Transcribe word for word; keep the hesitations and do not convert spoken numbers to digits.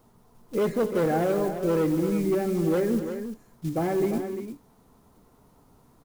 Es operado por el Indian Wells Valley